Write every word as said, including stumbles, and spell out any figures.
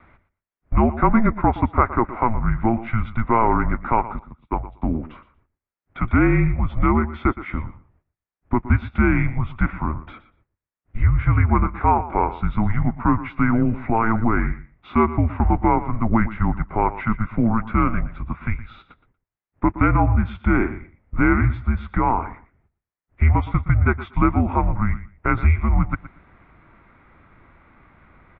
Nor coming across a pack of hungry vultures devouring a carcass of some sort. Today was no exception. But this day was different. Usually when a car passes or you approach, they all fly away, circle from above and await your departure before returning to the feast. But then on this day, there is this guy. He must have been next level hungry, as even with the